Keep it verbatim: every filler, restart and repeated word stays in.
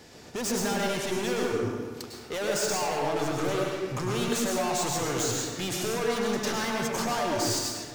This is not anything new. Aristotle, one of the great Greek philosophers, before even the time of Christ,